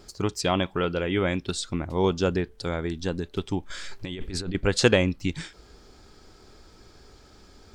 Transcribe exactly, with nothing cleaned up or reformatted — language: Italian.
costruzione, quello della Juventus, come avevo già detto e avevi già detto tu negli episodi precedenti.